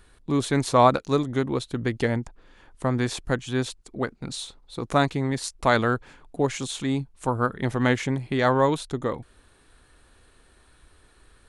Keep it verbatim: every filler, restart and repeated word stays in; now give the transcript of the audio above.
Lucien saw that little good was to be gained from this prejudiced witness, so thanking Miss Tyler cautiously for her information, he arose to go.